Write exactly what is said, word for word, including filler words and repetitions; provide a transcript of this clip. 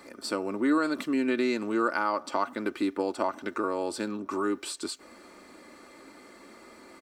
So when we were in the community and we were out talking to people, talking to girls in groups, just